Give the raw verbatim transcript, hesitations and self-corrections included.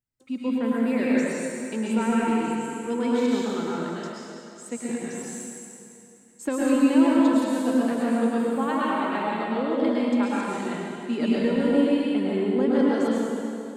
people from fears, anxieties, relational conflict, sickness. So we know just as with the fly in the Old and New Testament, the ability and limitless